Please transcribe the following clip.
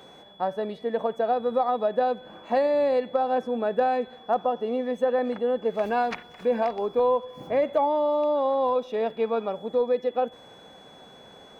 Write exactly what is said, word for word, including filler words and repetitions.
עשה משתה לכל צריו ועבדיו, חיל פרס ומדי, הפרטמים ושרי מדינות לפניו, בהראותו את עושר כבוד מלכותו ואת שחר